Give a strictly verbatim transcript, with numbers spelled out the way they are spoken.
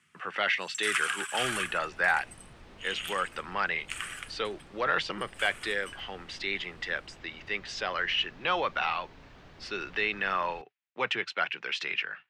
a professional stager who only does that is worth the money. So what are some effective home staging tips that you think sellers should know about so that they know what to expect of their stager?